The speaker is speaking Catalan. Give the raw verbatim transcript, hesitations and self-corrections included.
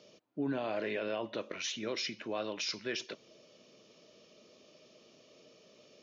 Una àrea d'alta pressió situada al sud-est.